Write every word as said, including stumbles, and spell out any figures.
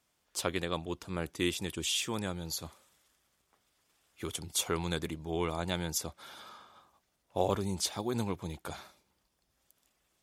자기네가 못한 말 대신해줘 시원해하면서 요즘 젊은 애들이 뭘 아냐면서 어른인 체 하고 있는 걸 보니까